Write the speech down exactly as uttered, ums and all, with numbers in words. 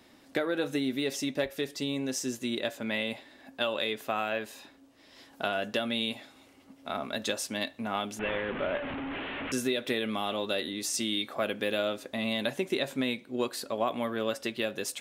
Got rid of the V F C PEC fifteen. This is the F M A L A five uh, dummy um, adjustment knobs there, but this is the updated model that you see quite a bit of, and I think the F M A looks a lot more realistic. You have this